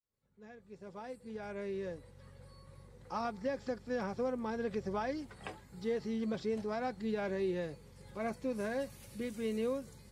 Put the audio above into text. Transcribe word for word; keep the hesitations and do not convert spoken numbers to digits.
नहर की सफाई की जा रही है। आप देख सकते हैं हसवर महेंद्र की सफाई जेसीबी मशीन द्वारा की जा रही है। प्रस्तुत है बीपी न्यूज।